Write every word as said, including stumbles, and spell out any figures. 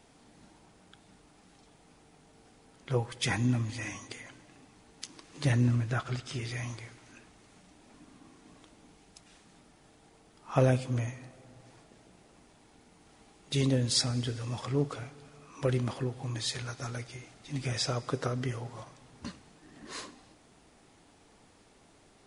लोग जहन्नम जाएंगे, जहन्नम में दाखिल किए जाएंगे। हालांकि मैं जिन इंसान जो तो मखलूक है, बड़ी मखलूकों में से अल्लाह ताला की, जिनका हिसाब किताब भी होगा,